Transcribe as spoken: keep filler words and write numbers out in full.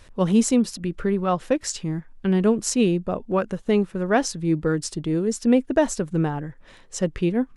Well, he seems to be pretty well fixed here, and I don't see but what the thing for the rest of you birds to do is to make the best of the matter," said Peter.